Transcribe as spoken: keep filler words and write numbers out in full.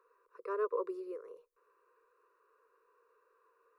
I got up obediently.